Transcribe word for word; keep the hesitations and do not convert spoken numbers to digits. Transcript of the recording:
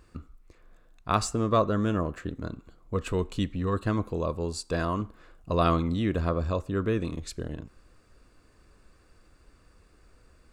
Ask them about their mineral treatment, which will keep your chemical levels down, allowing you to have a healthier bathing experience.